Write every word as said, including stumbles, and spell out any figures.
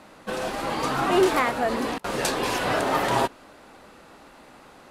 In heaven.